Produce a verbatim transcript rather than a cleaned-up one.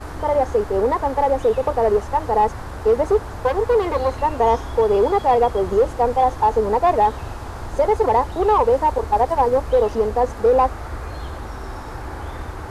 cántara de aceite, una cántara de aceite por cada diez cántaras, es decir, por un tonel de diez cántaras o de una carga, pues diez cántaras hacen una carga. Se reservará una oveja por cada caballo de doscientas de la